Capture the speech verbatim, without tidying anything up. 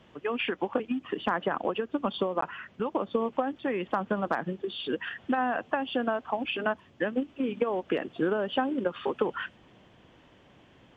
优势不会因此下降。我就这么说吧，如果说关税上升了百分之十，那但是呢，同时呢，人民币又贬值了相应的幅度。